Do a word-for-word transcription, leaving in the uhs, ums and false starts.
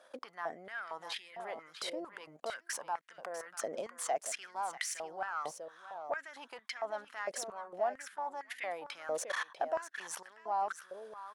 He did not know that she had written two big books about the birds and insects he loved so well, or that he could tell them facts more wonderful than fairy tales about these little wild